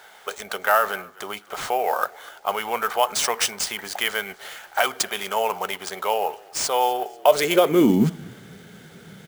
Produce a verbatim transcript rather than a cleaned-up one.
in Dungarvan the week before, and we wondered what instructions he was given out to Billy Nolan when he was in goal. So obviously he got moved.